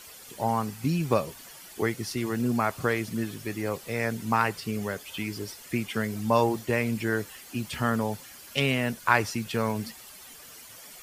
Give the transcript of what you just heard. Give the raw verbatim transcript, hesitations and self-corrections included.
on Vevo, where you can see Renew My Praise music video and my team reps Jesus, featuring Mo, Danger, Eternal, and Icy Jones.